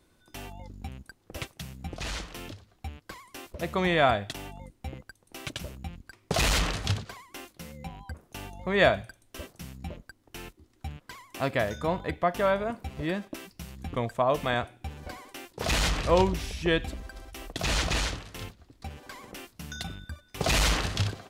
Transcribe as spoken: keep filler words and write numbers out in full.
Hé, kom hier jij. Kom hier. Oké, okay, kom. Ik pak jou even. Hier. Kom fout, maar ja. Oh shit.